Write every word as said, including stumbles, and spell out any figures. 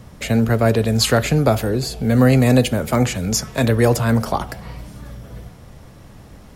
provided instruction buffers, memory management functions, and a real-time clock.